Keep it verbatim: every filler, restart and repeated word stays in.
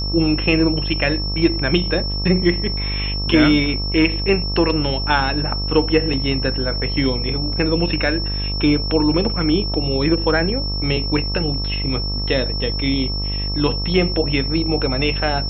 un género musical vietnamita que yeah. es en torno a las propias leyendas de la región. Es un género musical que, por lo menos a mí, como oído foráneo, me cuesta muchísimo escuchar, ya que los tiempos y el ritmo que maneja